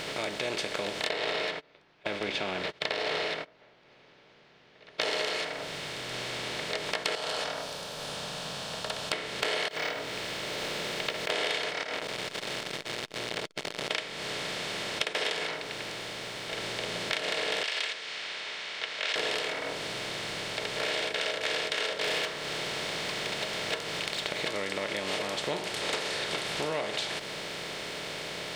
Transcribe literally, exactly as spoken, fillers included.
identical every time. Let's take it very lightly on that last one. Right.